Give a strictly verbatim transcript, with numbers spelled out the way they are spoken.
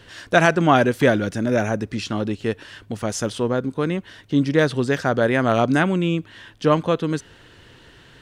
در حد معرفی، البته نه در حد پیشنهادی که مفصل صحبت میکنیم، که اینجوری از حوزه خبری هم عقب نمونیم. جام کاتو